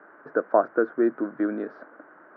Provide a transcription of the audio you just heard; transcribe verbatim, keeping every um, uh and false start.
is the fastest way to Vilnius?